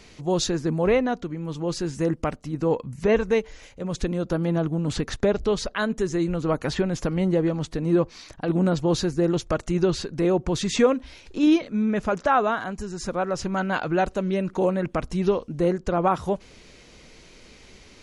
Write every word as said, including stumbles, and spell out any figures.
voces de Morena, tuvimos voces del Partido Verde, hemos tenido también algunos expertos. Antes de irnos de vacaciones también ya habíamos tenido algunas voces de los partidos de oposición y me faltaba, antes de cerrar la semana, hablar también con el Partido del Trabajo.